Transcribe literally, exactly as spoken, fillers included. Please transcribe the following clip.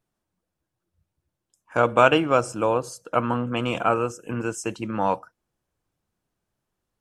Her body was lost among many others in the city morgue.